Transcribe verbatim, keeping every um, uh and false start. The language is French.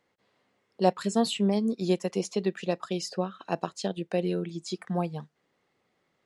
La présence humaine y est attestée depuis la préhistoire à partir du Paléolithique moyen.